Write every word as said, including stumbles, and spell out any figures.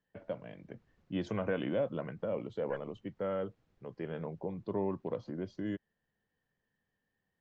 Exactamente. Y es una realidad lamentable. O sea, van al hospital, no tienen un control, por así decirlo